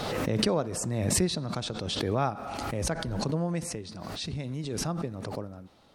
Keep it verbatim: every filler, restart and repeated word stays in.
えー、今日はですね、聖書の箇所としては、えー、さっきの子どもメッセージの詩編にじゅうさん編のところなんです。